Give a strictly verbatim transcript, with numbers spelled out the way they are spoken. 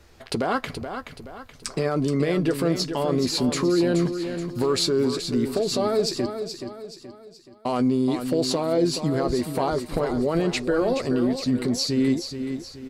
to back, to back, to back, to back. And the main and difference the main on the Centurion, on the Centurion versus, versus the full size is, is on the on full size you have a five point one inch barrel, and you, you can see